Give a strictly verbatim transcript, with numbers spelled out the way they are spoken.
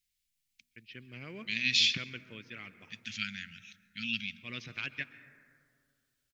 بنشم هوا ماشي ونكمل فوازير على البحر. اتفقنا يا معلم، يلا بينا. خلاص هتعدي